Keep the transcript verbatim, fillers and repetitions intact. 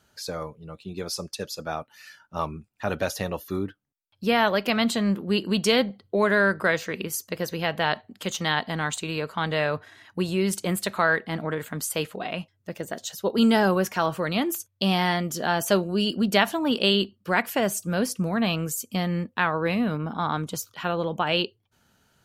So, you know, can you give us some tips about um, how to best handle food? Yeah, like I mentioned, we, we did order groceries because we had that kitchenette in our studio condo. We used Instacart and ordered from Safeway because that's just what we know as Californians. And uh, so we we definitely ate breakfast most mornings in our room, um, just had a little bite.